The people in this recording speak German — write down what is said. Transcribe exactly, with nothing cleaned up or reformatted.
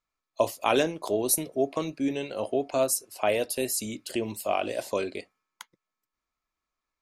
Auf allen großen Opernbühnen Europas feierte sie triumphale Erfolge.